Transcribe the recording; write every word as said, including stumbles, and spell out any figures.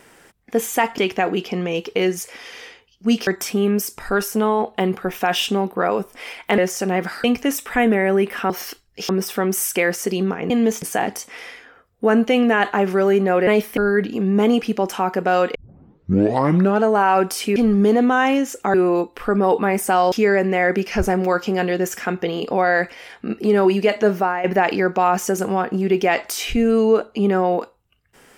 The second mistake that we can make is we care team's personal and professional growth. And this, and I think this primarily comes from scarcity mindset. One thing that I've really noted, and I've heard many people talk about, well, I'm not allowed to can minimize or to promote myself here and there because I'm working under this company. Or, you know, you get the vibe that your boss doesn't want you to get too, you know,